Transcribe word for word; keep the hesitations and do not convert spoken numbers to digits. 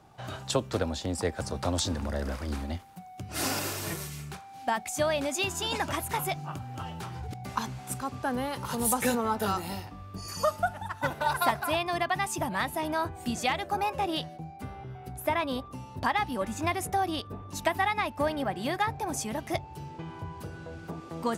ちょっとでも新生活を楽しんでもらえればいいよね。爆笑 エヌジー シーンの数々。暑かったね、このバスの中。ね、撮影の裏話が満載のビジュアルコメンタリー。さらにパラビオリジナルストーリー「着飾らない恋には理由があって」も収録。ご